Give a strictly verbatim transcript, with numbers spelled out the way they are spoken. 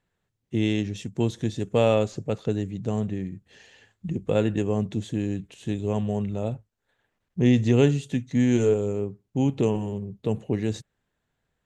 Et je suppose que c'est pas c'est pas très évident de de parler devant tout ce tout ce grand monde-là. Mais je dirais juste que, heu, pour ton ton projet